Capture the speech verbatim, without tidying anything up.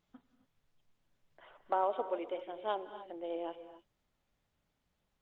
Ba, oso polita izan zen, jende